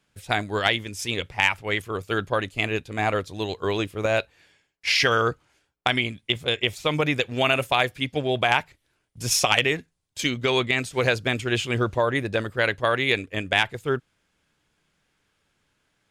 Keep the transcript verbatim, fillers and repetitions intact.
time where I even seen a pathway for a third-party candidate to matter. It's a little early for that. Sure. I mean, if if somebody that one out of five people will back decided to go against what has been traditionally her party, the Democratic Party, and, and back a third